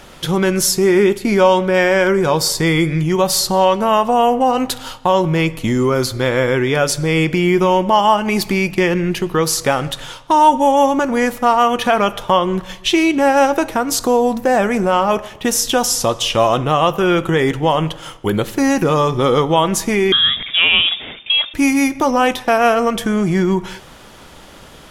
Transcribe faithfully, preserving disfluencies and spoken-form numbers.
Come and sit ye all merry, I'll sing you a song of our want, I'll make you as merry as may be, though monies begin to grow scant. A woman without her a tongue, she never can scold very loud, 'tis just such another great want, when the fiddler wants his. People, I tell unto you,